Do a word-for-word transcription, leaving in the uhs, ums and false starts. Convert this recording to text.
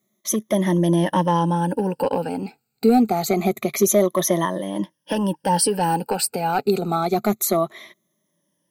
Sitten hän menee avaamaan ulko-oven, työntää sen hetkeksi selkoselälleen, hengittää syvään kosteaa ilmaa ja katsoo,